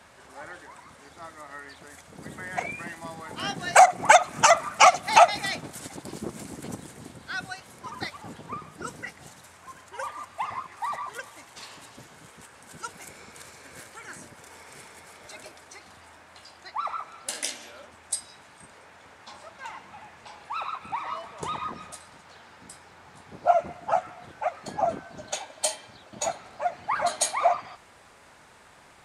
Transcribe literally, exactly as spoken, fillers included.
Let her go. It's not going to hurt anything. We may have to bring them all the way back. Hey, hey, hey, hey. I wait. Look back. Look back. Look back. Look back. Look back. What is it? Check it. Check it. Check it. There you go. Look back.